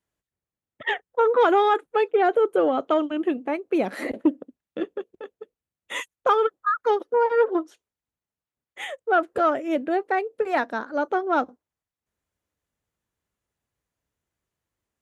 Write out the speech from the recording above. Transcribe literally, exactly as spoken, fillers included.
ต้องขอโทษ เมื่อกี้จู่ ๆ อะ ต้องนึกถึงแป้งเปียก ต้อง แบบก่ออิฐด้วยแป้งเปียกอะ แล้วต้องแบบ